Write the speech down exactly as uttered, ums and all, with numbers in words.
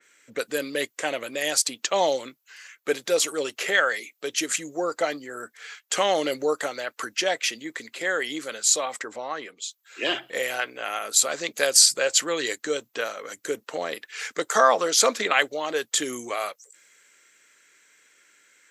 but then make kind of a nasty tone, but it doesn't really carry. But if you work on your tone and work on that projection, you can carry even at softer volumes. Yeah. And uh, so I think that's that's really a good uh, a good point. But Carl, there's something I wanted to uh,